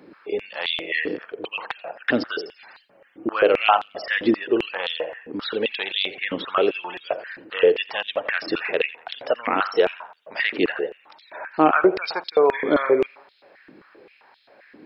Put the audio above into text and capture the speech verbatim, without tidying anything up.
in ay gobolka Kansas weeraraan masaajid iyo dhul muslimiintu ay leeyihiin oo Soomaalida waliba deetaan markaasi la xiray inta noocaasi ah maxay ka yiraahdeen ha arrintaas oo